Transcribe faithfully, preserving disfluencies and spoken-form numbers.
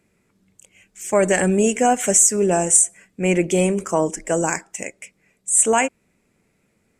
For the Amiga Fazulas made a game called Galactic, slightly